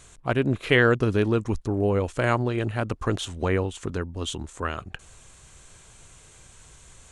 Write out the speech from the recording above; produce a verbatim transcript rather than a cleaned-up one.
I didn't care that they lived with the royal family and had the Prince of Wales for their bosom friend.